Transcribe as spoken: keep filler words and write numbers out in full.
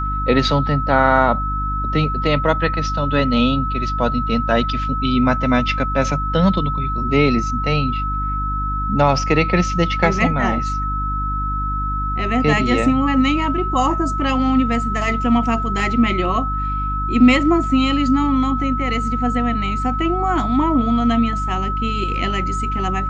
eles vão tentar... Tem, tem a própria questão do Enem, que eles podem tentar, e que e matemática pesa tanto no currículo deles, entende? Nossa, queria que eles se dedicassem é mais. É verdade, queria. Assim, o Enem abre portas para uma universidade, para uma faculdade melhor, e mesmo assim eles não, não têm interesse de fazer o Enem. Só tem uma, uma aluna na minha sala que ela disse que ela vai